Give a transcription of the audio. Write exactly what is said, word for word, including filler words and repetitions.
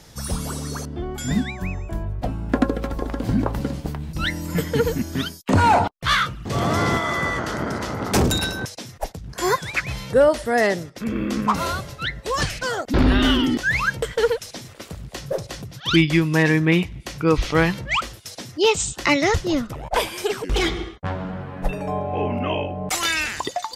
Girlfriend. Will you marry me, girlfriend? Yes, I love you.